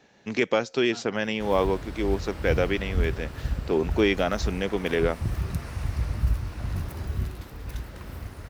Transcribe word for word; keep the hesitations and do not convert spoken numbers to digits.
उनके पास तो ये हाँ समय नहीं हुआ होगा क्योंकि वो सब पैदा भी नहीं हुए थे, तो उनको ये गाना सुनने को मिलेगा।